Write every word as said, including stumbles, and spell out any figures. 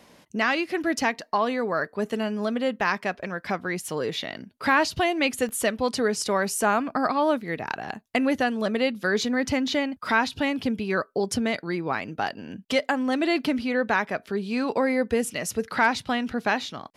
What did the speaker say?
Now you can protect all your work with an unlimited backup and recovery solution. CrashPlan makes it simple to restore some or all of your data. And with unlimited version retention, CrashPlan can be your ultimate rewind button. Get unlimited computer backup for you or your business with CrashPlan Professional.